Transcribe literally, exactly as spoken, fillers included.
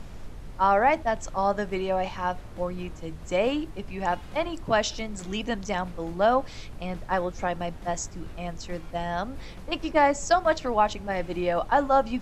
Alright, that's all the video I have for you today. If you have any questions, leave them down below and I will try my best to answer them. Thank you guys so much for watching my video. I love you